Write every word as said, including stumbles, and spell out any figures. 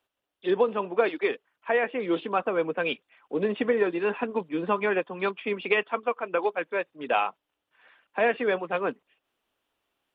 일본 정부가 육 일 하야시 요시마사 외무상이 오는 십 일 열리는 한국 윤석열 대통령 취임식에 참석한다고 발표했습니다. 하야시 외무상은